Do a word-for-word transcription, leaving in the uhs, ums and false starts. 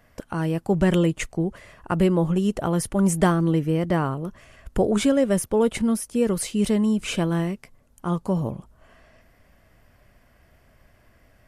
a jako berličku, aby mohli jít alespoň zdánlivě dál, použili ve společnosti rozšířený všelék alkohol.